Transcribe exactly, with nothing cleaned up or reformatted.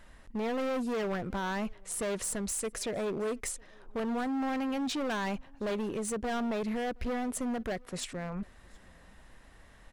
Nearly a year went by, save some six or eight weeks, when one morning in July, Lady Isabel made her appearance in the breakfast room.